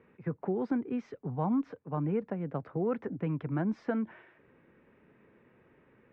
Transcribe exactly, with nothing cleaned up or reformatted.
gekozen is, want wanneer dat je dat hoort, denken mensen...